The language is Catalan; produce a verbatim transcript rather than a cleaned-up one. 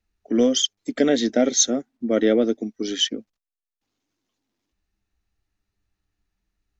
colors i que en agitar-se variava de composició.